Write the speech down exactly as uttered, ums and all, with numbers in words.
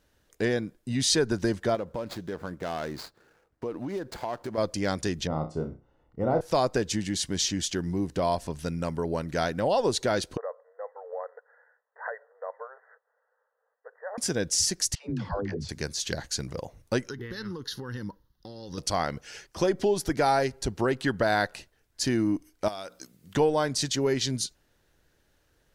And you said that they've got a bunch of different guys, but we had talked about Deontay Johnson, and I thought that Juju Smith-Schuster moved off of the number one guy. Now, all those guys put up number one type numbers, but Johnson had sixteen targets against Jacksonville. Like, like yeah. Ben looks for him all the time. Claypool's the guy to break your back, to uh, goal line situations.